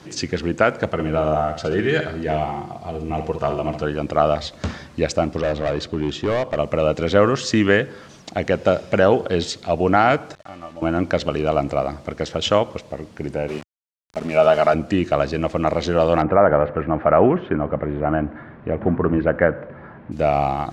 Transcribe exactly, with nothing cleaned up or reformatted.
Sí que és veritat que per mirar d'accedir-hi, ja en el portal de Martorell d'entrades ja estan posades a la disposició per al preu de tres euros, si bé aquest preu és abonat en el moment en què es valida l'entrada. Per què es fa això? Per criteri, per mirar de garantir que la gent no fa una reserva d'una entrada que després no en farà ús, sinó que precisament hi ha el compromís aquest de